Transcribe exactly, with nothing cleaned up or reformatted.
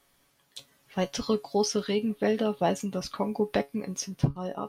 Weitere große Regenwälder weisen das Kongo-Becken in Zentralasien